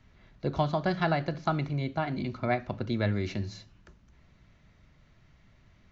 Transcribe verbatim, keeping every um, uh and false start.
The consultant highlighted some missing data and incorrect property valuations.